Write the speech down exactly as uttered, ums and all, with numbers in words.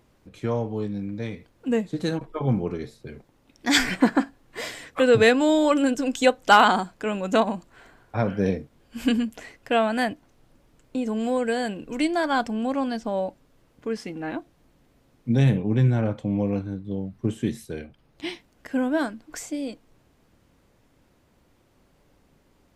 귀여워 보이는데 네. 실제 성격은 모르겠어요. 그래도 외모는 좀 귀엽다 그런 거죠. 아, 네. 그러면은 이 동물은 우리나라 동물원에서 볼 수 있나요? 네, 우리나라 동물원에도 볼 수 있어요. 그러면 혹시